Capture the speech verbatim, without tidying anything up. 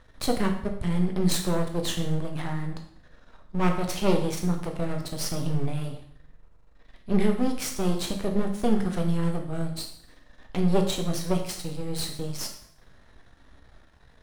took up a pen and scrawled with trembling hand. Margaret Hale is not the girl to say him nay. In her weak state she could not think of any other words, and yet she was vexed to use these.